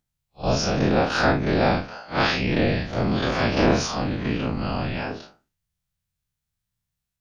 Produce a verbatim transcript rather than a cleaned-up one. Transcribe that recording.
آزادی لبخند به لب و خیره و متفکر از خانه بیرون می‌آید.